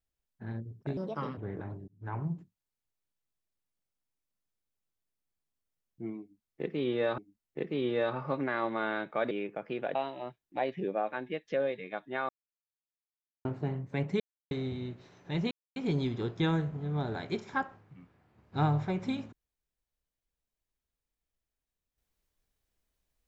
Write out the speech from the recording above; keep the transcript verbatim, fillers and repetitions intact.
À, thì Tôi có vẻ là nóng. Ừ. Thế thì ờ, thế thì ờ, hôm nào mà có đi có khi vậy ờ, bay thử vào Phan Thiết chơi để gặp nhau. Phan, Phan Thiết thì Phan Thiết thì nhiều chỗ chơi nhưng mà lại ít khách. Ừ. Ờ, Phan Thiết